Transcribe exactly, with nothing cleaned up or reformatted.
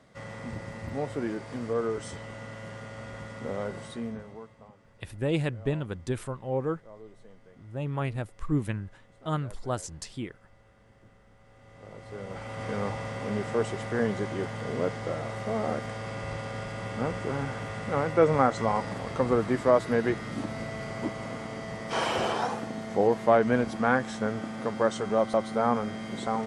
most of the inverters that I've seen and worked on. If they had been of a different order, they might have proven unpleasant here. Uh, you know, when you first experience it, you what the fuck? Not, uh, no, it doesn't last long. It comes with a defrost, maybe four or five minutes max. Then compressor drops ups down, and the sound.